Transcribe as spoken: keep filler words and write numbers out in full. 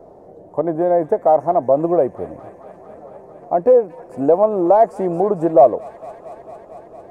కొన్ని దినాలైతే కార్ఖానా బంద్ కూడా అయిపోయింది. అంటే లెవెన్ ల్యాక్స్ ఈ మూడు జిల్లాలో